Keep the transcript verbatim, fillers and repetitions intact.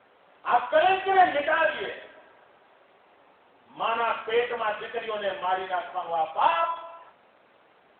આ કલેક્ટરે નિકાળીએ માના પેટમાં દીકરીઓને મારી નાખવાનું આ પાપ